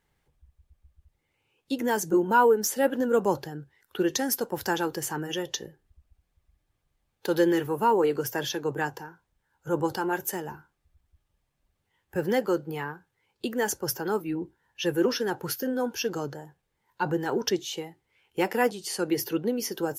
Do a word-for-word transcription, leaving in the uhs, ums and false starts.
Ignaz był małym, srebrnym robotem, który często powtarzał te same rzeczy. To denerwowało jego starszego brata, robota Marcela. Pewnego dnia Ignaz postanowił, że wyruszy na pustynną przygodę, aby nauczyć się, jak radzić sobie z trudnymi sytuacjami